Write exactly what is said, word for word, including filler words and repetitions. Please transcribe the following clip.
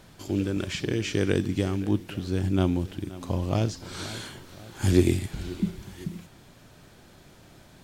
خونده نشه. شعر دیگه هم بود تو ذهنم و توی کاغذ. علی